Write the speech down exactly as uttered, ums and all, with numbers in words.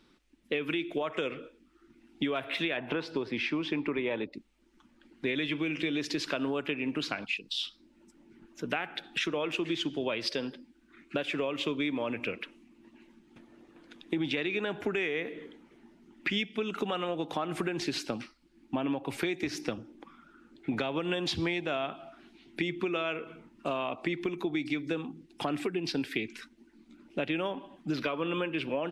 every quarter, you actually address those issues into reality. The eligibility list is converted into sanctions. So that should also be supervised, and that should also be monitored. ఇవి జరిగినప్పుడే పీపుల్కు మనం ఒక confidence ఇస్తాం, మనం ఒక faith ఇస్తాం. Governance మీద people are పీపుల్కు we give them confidence and faith that you know this government is want